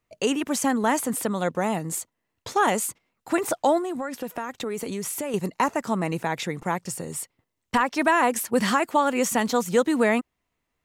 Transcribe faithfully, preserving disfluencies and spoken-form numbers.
eighty percent less than similar brands. Plus, Quince only works with factories that use safe and ethical manufacturing practices. Pack your bags with high-quality essentials you'll be wearing